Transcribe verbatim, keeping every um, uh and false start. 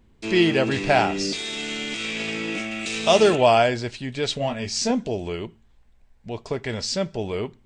speed every pass. Otherwise, if you just want a simple loop, we'll click in a simple loop.